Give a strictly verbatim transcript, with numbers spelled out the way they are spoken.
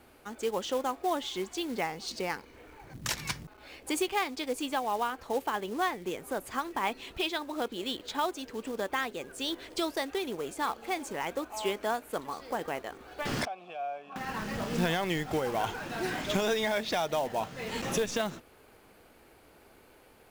结果收到货时竟然是这样。仔细看，这个细胶娃娃头发凌乱，脸色苍白，配上不合比例、超级突出的大眼睛，就算对你微笑，看起来都觉得怎么怪怪的。看起来很像女鬼吧？就是应该会吓到吧？就像。